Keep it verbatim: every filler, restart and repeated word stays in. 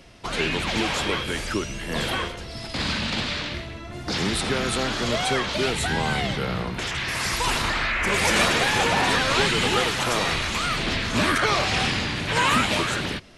Looks like they couldn't handle it. These guys aren't gonna take this lying down. Put in a better time.